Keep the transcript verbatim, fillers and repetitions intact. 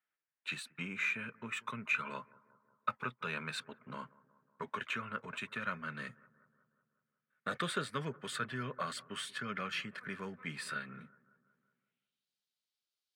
či spíše už skončilo a proto je mi smutno. Pokrčil neurčitě rameny. Na to se znovu posadil a spustil další tklivou píseň.